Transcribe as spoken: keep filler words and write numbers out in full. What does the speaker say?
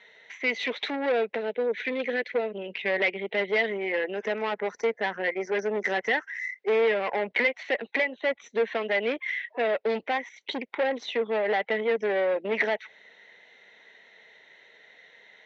C'est surtout, heu, par rapport aux flux migratoires, donc heu, la grippe aviaire est, heu, notamment apportée par, heu, les oiseaux migrateurs et heu, en pleine fê pleine fête de fin d'année, heu, on passe pile poil sur, heu, la période, heu, migratoire